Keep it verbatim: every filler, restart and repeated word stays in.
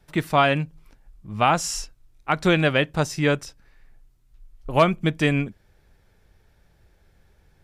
gefallen, was aktuell in der Welt passiert, räumt mit den